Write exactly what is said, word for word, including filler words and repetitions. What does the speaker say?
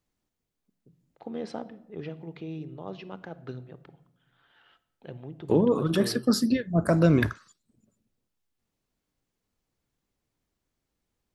Comer, sabe? Eu já coloquei noz de macadâmia, pô. É muito, muito Ô, onde é que você gostoso. conseguiu macadâmia?